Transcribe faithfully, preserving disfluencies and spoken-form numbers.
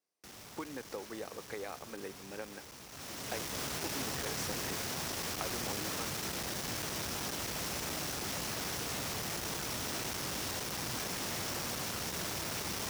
ꯄꯨꯟꯅ ꯇꯧꯕ ꯌꯥꯕ ꯀꯌꯥ ꯑꯃ ꯂꯩꯕ ꯃꯔꯝꯅ ꯑꯩ ꯄꯨꯛꯅꯤꯡ ꯈꯔ ꯆꯪꯈ꯭ꯔꯦ ꯑꯗꯨꯝ ꯑꯣꯏꯅꯃꯛ